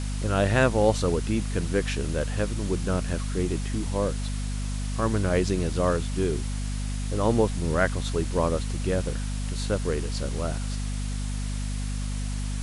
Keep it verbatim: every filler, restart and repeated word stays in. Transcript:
And I have also a deep conviction that heaven would not have created two hearts, harmonizing as ours do, and almost miraculously brought us together to separate us at last.